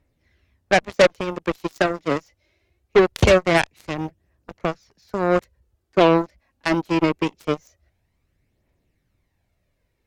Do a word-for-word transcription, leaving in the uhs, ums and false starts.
representing the British soldiers who were killed in action across Sword, Gold and Juno beaches.